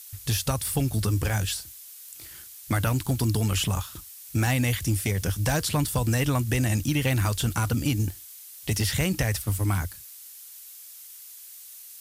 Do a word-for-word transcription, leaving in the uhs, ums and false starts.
De stad fonkelt en bruist. Maar dan komt een donderslag. mei negentien veertig. Duitsland valt Nederland binnen en iedereen houdt zijn adem in. Dit is geen tijd voor vermaak.